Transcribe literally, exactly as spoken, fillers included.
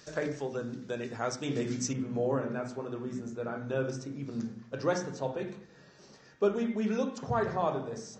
faithful than, than it has been. Maybe it's even more, and that's one of the reasons that I'm nervous to even address the topic. But we, we've looked quite hard at this.